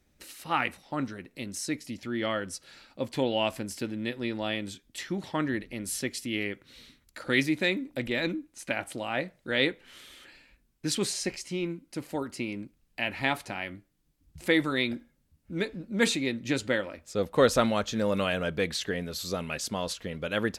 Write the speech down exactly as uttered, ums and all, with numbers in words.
five hundred sixty-three yards of total offense to the Nittany Lions, two hundred sixty-eight. Crazy thing, again, stats lie, right? This was sixteen to fourteen at halftime, favoring Mi- Michigan just barely. So, of course, I'm watching Illinois on my big screen. This was on my small screen. But every